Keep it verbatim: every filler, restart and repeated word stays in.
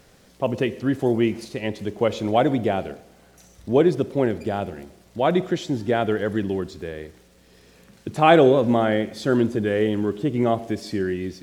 Probably take three, four weeks to answer the question, why do we gather? What is the point of gathering? Why do Christians gather every Lord's Day? The title of my sermon today, and we're kicking off this series,